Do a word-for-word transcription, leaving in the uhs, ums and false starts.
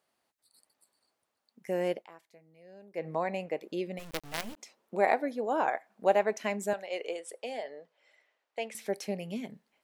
Good afternoon, good morning, good evening, good night, wherever you are, whatever time zone it is in. Thanks for tuning in.